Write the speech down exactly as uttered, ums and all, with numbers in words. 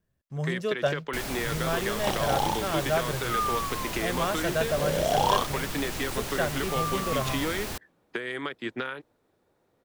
Kaip trečia politinė jėga daugiausia gavo balsų, didžiausią Lietuvos pasitikėjimą turinti, politinės jėgos, kuris liko opozicijoje, tai matyt, na,